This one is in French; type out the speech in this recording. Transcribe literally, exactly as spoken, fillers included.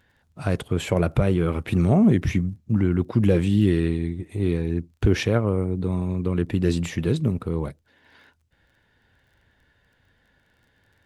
à être sur la paille euh, rapidement. Et puis, le, le coût de la vie est, est peu cher euh, dans, dans les pays d'Asie du Sud-Est. Donc, euh, ouais.